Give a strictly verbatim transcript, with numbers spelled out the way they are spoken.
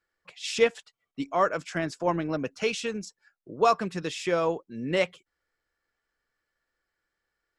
Shift, the Art of Transforming Limitations. Welcome to the show, Nick.